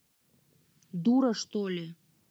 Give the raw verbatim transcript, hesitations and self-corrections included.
дура что ли